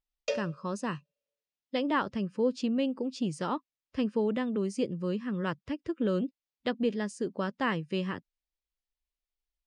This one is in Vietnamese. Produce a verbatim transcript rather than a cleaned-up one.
càng khó giải. Lãnh đạo thành phố Hồ Chí Minh cũng chỉ rõ, thành phố đang đối diện với hàng loạt thách thức lớn, đặc biệt là sự quá tải về hạ